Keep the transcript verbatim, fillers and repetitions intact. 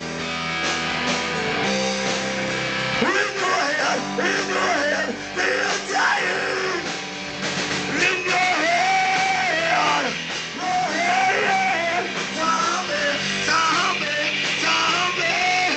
In your head, in your head, the entire. In your head, your head, zombie, zombie, zombie.